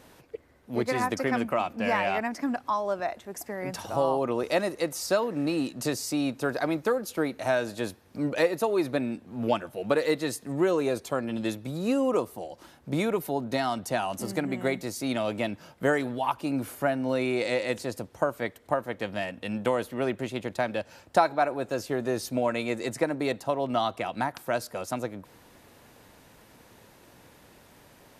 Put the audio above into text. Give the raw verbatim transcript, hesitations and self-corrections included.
Which is the cream of the crop there. Yeah, yeah, you're gonna have to come to all of it to experience it all. Totally, and it, it's so neat to see Third. I mean, Third Street has just, it's always been wonderful, but it just really has turned into this beautiful, beautiful downtown. So it's mm-hmm. gonna be great to see, you know, again, very walking friendly. It's just a perfect, perfect event. And Doris, we really appreciate your time to talk about it with us here this morning. It's gonna be a total knockout. Mac Fresco, sounds like a